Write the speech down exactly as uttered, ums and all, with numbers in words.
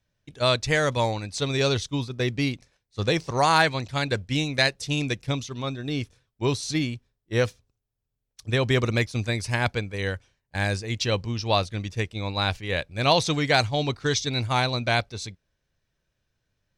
uh, Terrebonne and some of the other schools that they beat. So they thrive on kind of being that team that comes from underneath. We'll see if they'll be able to make some things happen there as H L Bourgeois is going to be taking on Lafayette. And then also we got Houma Christian and Highland Baptist.